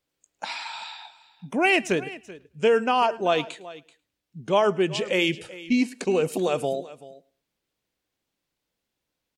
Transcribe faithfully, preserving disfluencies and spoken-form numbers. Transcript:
Granted, they're not like garbage ape Heathcliff level.